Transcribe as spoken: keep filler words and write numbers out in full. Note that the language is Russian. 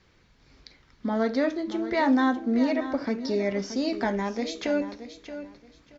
молодежный чемпионат мира по хоккею россия канада счет